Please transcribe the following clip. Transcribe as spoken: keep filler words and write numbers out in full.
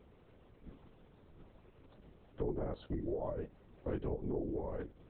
Don't ask me why. I don't know why.